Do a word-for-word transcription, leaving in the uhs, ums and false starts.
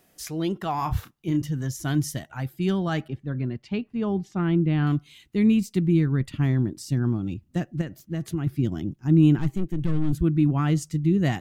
slink off into the sunset. I feel like if they're going to take the old sign down, there needs to be a retirement ceremony. That that's that's my feeling. I mean, I think the Dolans would be wise to do that.